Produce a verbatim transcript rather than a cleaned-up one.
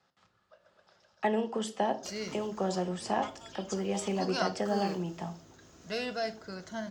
En un costat té un cos adossat que podria ser l'habitatge de l'ermita.